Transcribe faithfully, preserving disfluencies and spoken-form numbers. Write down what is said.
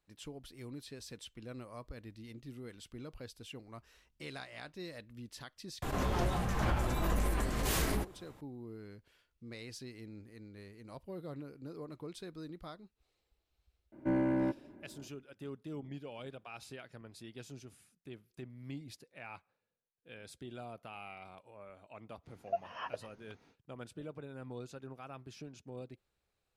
det Thorups evne til at sætte spillerne op? Er det de individuelle spillerpræstationer? Eller er det, at vi taktisk til at kunne øh, mase en, en, en oprykker ned, ned under gulvtæppet inde i parken? Jeg synes jo, det er jo, det er jo mit øje, der bare ser, kan man sige. Jeg synes jo, det, det mest er øh, spillere, der øh, underperformer. Altså, det, når man spiller på den her måde, så er det en ret ambitiøs måde, det